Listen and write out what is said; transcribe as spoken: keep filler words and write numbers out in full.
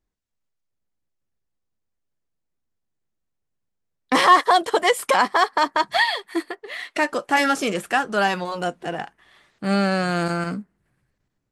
あー本当ですか？過去、タイムマシーンですか？ドラえもんだったら。うーん。